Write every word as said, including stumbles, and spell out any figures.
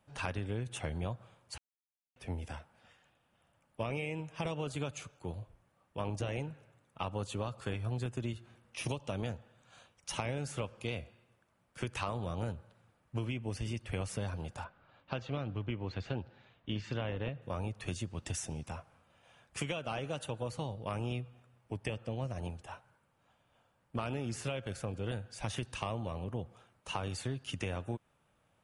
다리를 절며 됩니다. 왕인 할아버지가 죽고 왕자인 아버지와 그의 형제들이 죽었다면 자연스럽게 그 다음 왕은 무비보셋이 되었어야 합니다. 하지만 무비보셋은 이스라엘의 왕이 되지 못했습니다. 그가 나이가 적어서 왕이 못 되었던 건 아닙니다. 많은 이스라엘 백성들은 사실 다음 왕으로 다윗을 기대하고